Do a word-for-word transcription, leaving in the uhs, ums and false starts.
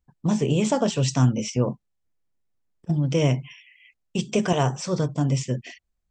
まず家探しをしたんですよ。なので、行ってからそうだったんです。